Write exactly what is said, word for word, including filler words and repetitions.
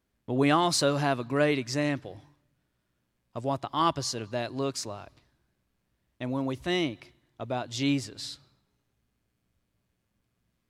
But we also have a great example of what the opposite of that looks like. And when we think about Jesus,